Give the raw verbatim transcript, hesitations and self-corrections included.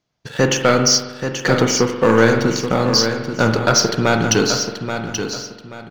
hedge funds, catastrophe-oriented funds, and asset managers.